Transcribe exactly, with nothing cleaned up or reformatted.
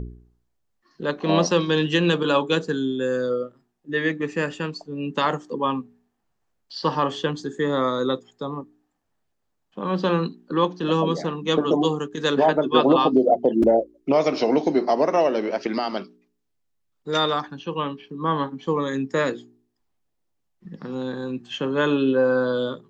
لكن اه مثلا بنتجنب الأوقات ال- اللي بيبقى فيها شمس، لأن أنت عارف طبعا الصحراء الشمس فيها لا تحتمل. فمثلا الوقت اللي هو يعني مثلا قبل انتوا الظهر كده لحد معظم بعد شغلكم العصر. بيبقى في ال... معظم شغلكم بيبقى بره ولا بيبقى في المعمل؟ لا لا، احنا شغلنا مش في المعمل، احنا شغلنا إنتاج. يعني أنت شغال